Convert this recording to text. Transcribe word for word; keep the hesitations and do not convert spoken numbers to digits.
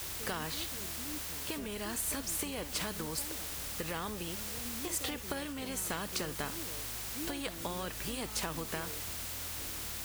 काश कि मेरा सबसे अच्छा दोस्त राम भी इस ट्रिप पर मेरे साथ चलता तो ये और भी अच्छा होता।